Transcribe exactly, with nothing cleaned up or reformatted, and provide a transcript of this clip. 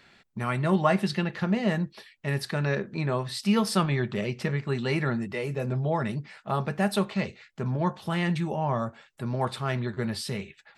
Now, I know life is going to come in and it's going to, you know, steal some of your day, typically later in the day than the morning, uh, but that's okay. The more planned you are, the more time you're going to save.